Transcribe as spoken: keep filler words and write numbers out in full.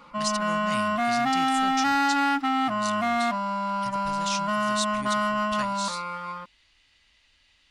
Mister Romaine is indeed fortunate, Rosalind, in the possession of this beautiful place.